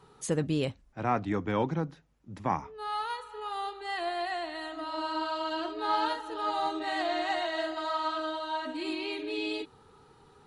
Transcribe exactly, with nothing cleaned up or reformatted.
Srbije. Radio Beograd dva.